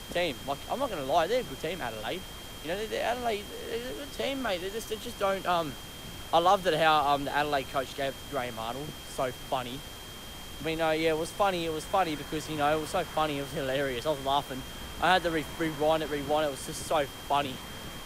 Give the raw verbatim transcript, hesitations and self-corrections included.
team. Like, I'm not going to lie, they're a good team, Adelaide. You know, they're Adelaide, they're a good team, mate. They just, they just don't, um, I love that how, um, the Adelaide coach gave Graham Arnold. So funny. I mean, uh, yeah, it was funny, it was funny because, you know, it was so funny, it was hilarious. I was laughing. I had to re rewind it, rewind it, it was just so funny.